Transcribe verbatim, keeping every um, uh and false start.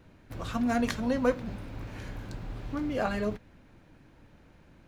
ทำงานอีกครั้งได้ไหมไม่มีอะไรแล้ว